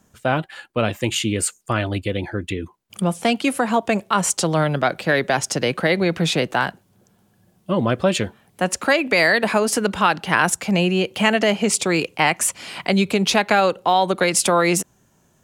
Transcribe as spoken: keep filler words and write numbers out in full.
that, but I think she is finally getting her due. Well, thank you for helping us to learn about Carrie Best today, Craig. We appreciate that. Oh, my pleasure. That's Craig Baird, host of the podcast Canada, Canada History X, and you can check out all the great stories